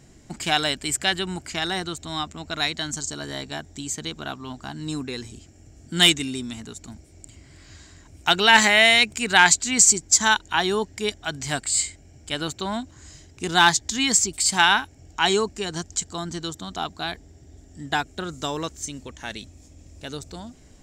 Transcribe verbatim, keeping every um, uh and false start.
मुख्यालय, तो इसका जो मुख्यालय है दोस्तों आप लोगों का राइट आंसर चला जाएगा तीसरे पर आप लोगों का न्यू दिल्ली, नई दिल्ली में है दोस्तों। अगला है कि राष्ट्रीय शिक्षा आयोग के अध्यक्ष, क्या दोस्तों कि राष्ट्रीय शिक्षा आयोग के अध्यक्ष कौन थे दोस्तों, तो आपका डॉक्टर दौलत सिंह कोठारी, क्या दोस्तों